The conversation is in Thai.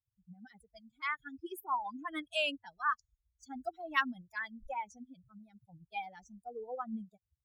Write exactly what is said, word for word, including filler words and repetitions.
แม้มันอาจจะเป็นแค่ครั้งที่สองเท่านั้นเองแต่ว่าฉันก็พยายามเหมือนกันแกฉันเห็นความพยายามของแกแล้วฉันก็รู้ว่าวันหนึ่งแก